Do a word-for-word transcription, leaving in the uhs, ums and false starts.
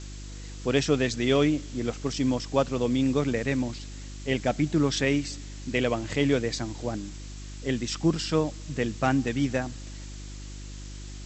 Por eso desde hoy y en los próximos cuatro domingos leeremos el capítulo seis del Evangelio de San Juan, el discurso del pan de vida,